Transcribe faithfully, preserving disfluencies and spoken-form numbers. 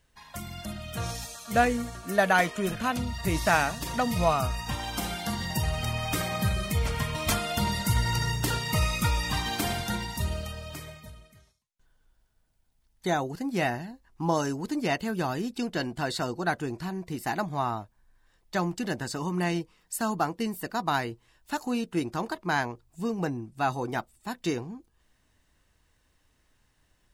Đây là đài truyền thanh thị xã Đông Hòa. Chào quý thính giả, mời quý thính giả theo dõi chương trình thời sự của đài truyền thanh thị xã Đông Hòa. Trong chương trình thời sự hôm nay, sau bản tin sẽ có bài Phát huy truyền thống cách mạng, vươn mình và hội nhập phát triển.